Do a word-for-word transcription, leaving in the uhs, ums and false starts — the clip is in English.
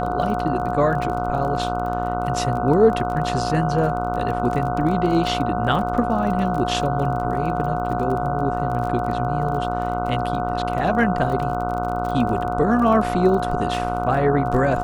alighted at the gardens of the palace, and sent word to Princess Zenza that if within three days she did not provide him with someone brave enough to go home with him and cook his meals and keep his cavern tidy, he would burn our fields with his fiery breath.